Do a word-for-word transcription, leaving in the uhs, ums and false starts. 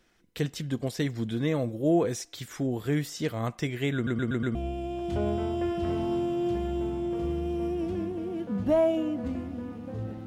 Quel type de conseil vous donnez? En gros, est-ce qu'il faut réussir à intégrer le... le, le, le... Baby.